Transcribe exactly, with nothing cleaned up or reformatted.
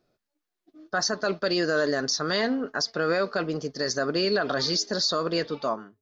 Passat el període de llançament, es preveu que el vint-i-tres d'abril el registre s'obri a tothom.